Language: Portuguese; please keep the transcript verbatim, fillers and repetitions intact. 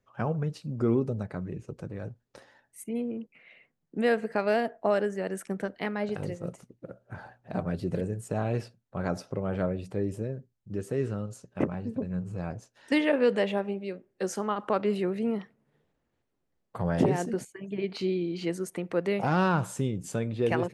Realmente gruda na cabeça, tá ligado? Sim. Meu, eu ficava horas e horas cantando. É mais de É, trezentos. exato. É mais de trezentos reais, pagados por uma jovem de três an- dezesseis anos, é mais de trezentos reais. Você já viu da Jovem Viu? Eu sou uma pobre viuvinha, Como é que é a esse? do Sangue de Jesus Tem Poder, Ah, sim, sangue de que Jesus ela